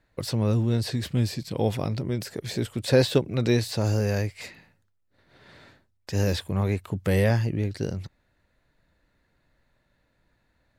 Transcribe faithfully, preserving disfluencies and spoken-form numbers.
som har været uansigtsmæssigt over for andre mennesker. Hvis jeg skulle tage summen af det, så havde jeg ikke... Det havde jeg sgu nok ikke kunne bære i virkeligheden.